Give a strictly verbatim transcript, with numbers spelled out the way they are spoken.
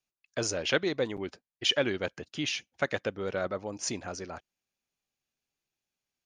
Ezzel zsebébe nyúlt, és elővett egy kis, fekete bőrrel bevont színházi látcső.